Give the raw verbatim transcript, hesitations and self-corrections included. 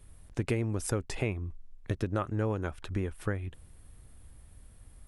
The game was so tame, it did not know enough to be afraid.